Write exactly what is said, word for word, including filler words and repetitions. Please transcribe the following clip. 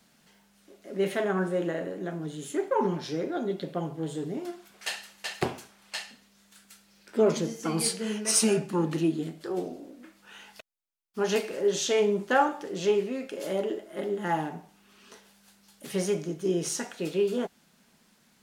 Il fallait enlever la, la moisissure pour manger, on n'était pas empoisonné. Quand je pense, ces poudrillettes, oh. Moi, chez une tante, j'ai vu qu'elle elle, elle faisait des, des sacrées rillettes.